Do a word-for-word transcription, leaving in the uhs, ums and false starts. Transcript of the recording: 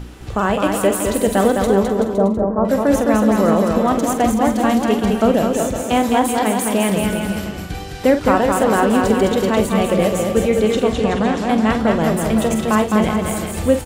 Ply exists to develop tools for film photographers around the world who want to spend more time taking photos and less time scanning. Their products allow you to digitize negatives with your digital camera and macro lens in just five minutes. With